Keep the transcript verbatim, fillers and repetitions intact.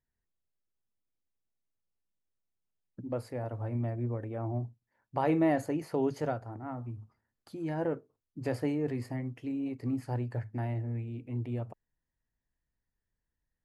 बस यार भाई मैं भी बढ़िया हूँ। भाई मैं ऐसा ही सोच रहा था ना अभी कि यार जैसे ये रिसेंटली इतनी सारी घटनाएं हुई इंडिया